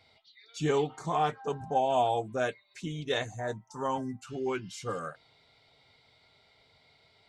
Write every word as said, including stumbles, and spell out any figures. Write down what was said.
Jill caught the ball that Peter had thrown towards her.